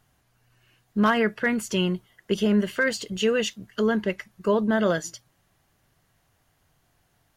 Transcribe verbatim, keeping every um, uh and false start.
Meyer Prinstein became the first Jewish Olympic gold medalist.